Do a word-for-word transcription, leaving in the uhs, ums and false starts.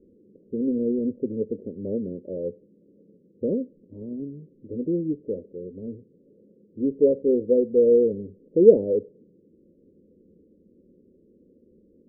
seemingly insignificant moment of, well, I'm going to be a youth director. My youth director is right there. And so, yeah, it's